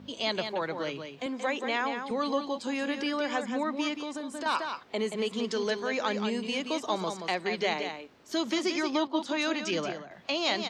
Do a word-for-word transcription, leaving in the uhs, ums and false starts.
and affordably. And right now, your local Toyota dealer has more vehicles in stock and is making delivery on new vehicles almost every day. So visit your local Toyota dealer and